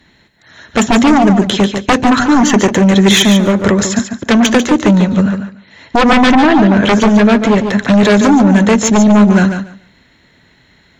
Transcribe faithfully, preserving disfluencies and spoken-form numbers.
Посмотрела на букет и отмахнулась от этого неразрешимого вопроса, потому что ответа не было. Не было нормального, разумного ответа, а неразумного она дать себе не могла.